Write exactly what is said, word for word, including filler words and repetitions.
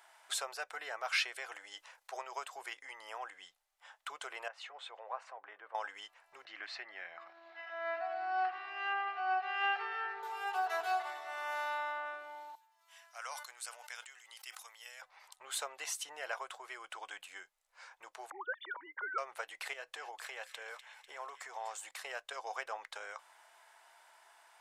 Nous sommes appelés à marcher vers lui pour nous retrouver unis en lui. Toutes les nations seront rassemblées devant lui, nous dit le Seigneur. Alors que nous avons perdu l'unité première, nous sommes destinés à la retrouver autour de Dieu. Nous pouvons dire que l'homme va du Créateur au Créateur, et en l'occurrence du Créateur au Rédempteur.